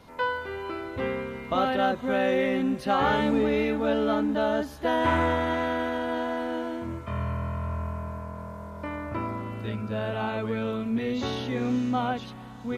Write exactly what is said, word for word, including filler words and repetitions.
But I pray in time we will understand. Think that I will miss you much.